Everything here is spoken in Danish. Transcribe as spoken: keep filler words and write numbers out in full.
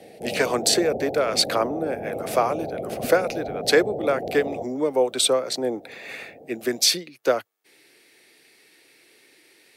Vi kan håndtere det, der er skræmmende, eller farligt, eller forfærdeligt, eller tabubelagt gennem humor, hvor det så er sådan en, en ventil, der